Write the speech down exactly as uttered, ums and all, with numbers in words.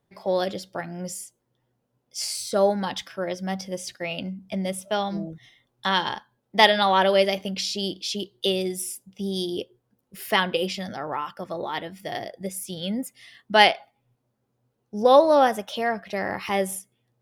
Cola just brings so much charisma to the screen in this film mm. uh, that in a lot of ways I think she she is the foundation and the rock of a lot of the the scenes. But Lolo as a character has